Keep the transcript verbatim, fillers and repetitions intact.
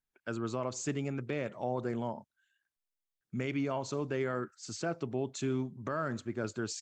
as a result of sitting in the bed all day long. Maybe also they are susceptible to burns because their